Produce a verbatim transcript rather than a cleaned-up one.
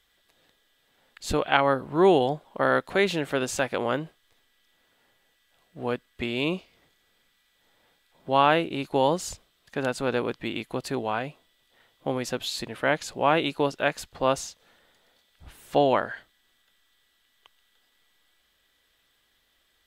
So our rule, or our equation for the second one, would be y equals, because that's what it would be equal to, y, when we substitute for x, y equals x plus four.